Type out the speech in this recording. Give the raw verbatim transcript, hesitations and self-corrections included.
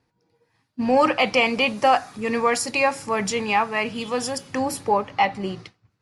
Moore attended the University of Virginia, where he was a two-sport athlete.